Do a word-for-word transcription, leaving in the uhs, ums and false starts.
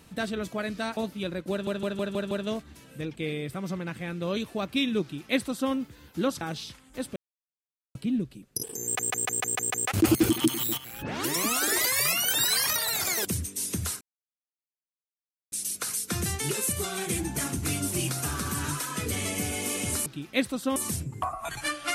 en los cuarenta, y el recuerdo, recuerdo, recuerdo del que estamos homenajeando hoy, Joaquín Luqui. Estos son los Cash. Joaquín Luqui. Los cuarenta principales. Estos son...